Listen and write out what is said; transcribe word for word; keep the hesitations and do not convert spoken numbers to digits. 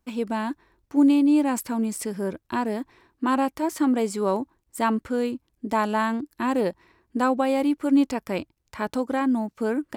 साहेबआ पुणेनि राजथावनि सोहोर आरो माराठा साम्रायजोआव जाम्फै, दालां आरो दावबायारिफोरनि थाखाय थाथ'ग्रा न'फोर गायसनदोंमोन।